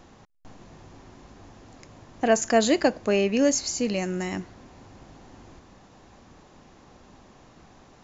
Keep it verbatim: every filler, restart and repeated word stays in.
расскажи как появилась вселенная